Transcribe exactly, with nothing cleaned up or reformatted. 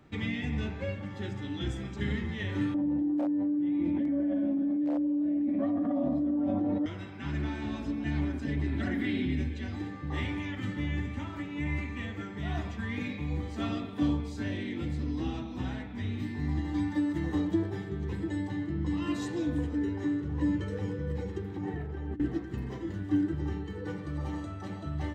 In the bed just to listen to it, yeah. Running ninety miles an hour, taking thirty feet a jump. Ain't never been coffee, ain't never been a tree. Some folks say looks a lot like me. My sleuth.